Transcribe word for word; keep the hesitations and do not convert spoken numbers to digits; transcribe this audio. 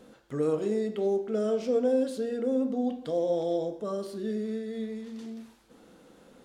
Pleurez donc la jeunesse et le beau temps passé.